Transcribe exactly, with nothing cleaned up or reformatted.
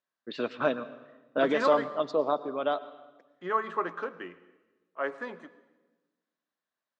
reach the final. And I guess I'm, I'm sort of happy about that. You know what each one it could be? I think